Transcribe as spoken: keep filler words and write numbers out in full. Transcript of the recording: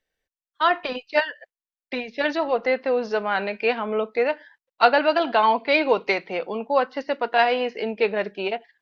हाँ teacher teacher जो होते थे उस जमाने के हम लोग के, अगल बगल गांव के ही होते थे, उनको अच्छे से पता है ये इस- इनके घर की है।